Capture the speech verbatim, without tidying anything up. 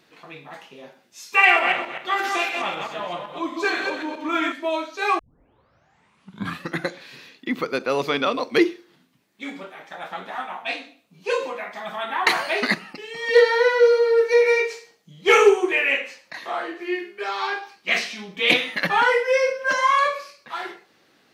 Coming back here. Stay away! Go and sit down! I'll sit on your please myself! You put that telephone down, not me. You put that telephone down, not me. You put that telephone down, not me. You did it! You did it! I did not! Yes, you did! I did not! I...